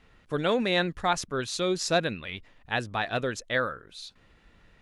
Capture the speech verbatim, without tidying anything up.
For no man prospers so suddenly as by others' errors.